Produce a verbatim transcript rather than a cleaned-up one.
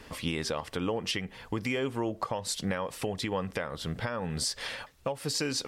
years after launching, with the overall cost now at forty-one thousand pounds. Officers